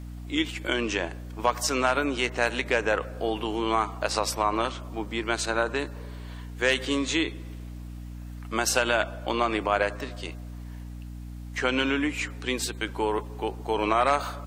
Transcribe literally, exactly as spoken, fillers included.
İlk önce vaksinlerin yeterli kadar olduğuna əsaslanır. Bu bir meseledir. Ve ikinci mesele ondan ibarətdir ki, könüllülük prinsipi korunarak